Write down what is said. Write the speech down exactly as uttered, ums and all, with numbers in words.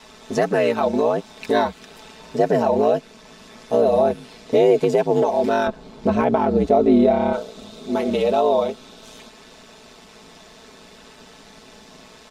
Dép này hỏng rồi nha. Dép này hỏng rồi. Ôi rồi. Thế cái dép hôm nọ mà mà hai bà gửi cho thì à, Mạnh để ở đâu rồi?